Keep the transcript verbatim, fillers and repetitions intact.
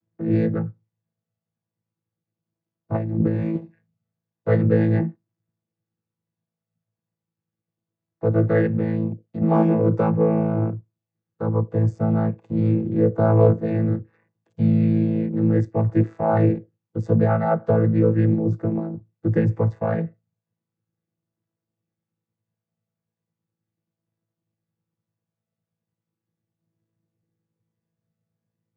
Eba. Tá indo bem. Tá indo bem, né? Tá, tá, tá indo bem. E, mano, eu tava... Tava pensando aqui e eu tava vendo que no meu Spotify eu sou bem aleatório de ouvir música, mano. Tu tem Spotify?